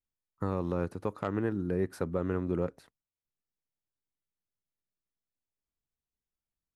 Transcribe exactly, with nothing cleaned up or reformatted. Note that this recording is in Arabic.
اه والله، تتوقع مين اللي يكسب بقى منهم دلوقتي؟